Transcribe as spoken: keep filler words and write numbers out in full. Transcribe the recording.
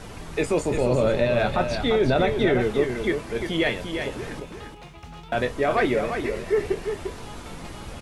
え、そうそうそう、はちきゅう、ななきゅう、ろっきゅう、ティーアイ や。あれ、やばいよ、やばいよ。